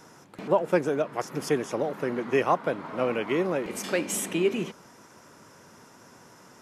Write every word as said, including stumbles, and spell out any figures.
Little things like that, I wasn't saying it's a little thing, but they happen now and again. Like, it's quite scary.